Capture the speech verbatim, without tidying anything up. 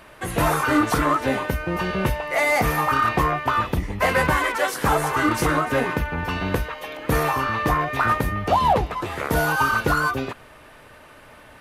Hustling children, yeah. Everybody just hustling children.